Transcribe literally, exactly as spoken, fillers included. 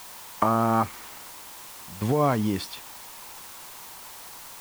А два есть.